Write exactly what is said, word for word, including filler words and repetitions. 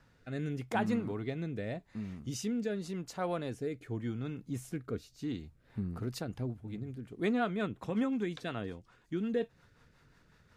안 했는지까지는 음. 모르겠는데 음. 이심 전심 차원에서의 교류는 있을 것이지 음. 그렇지 않다고 보기는 힘들죠. 왜냐하면 거명도 있잖아요. 윤 대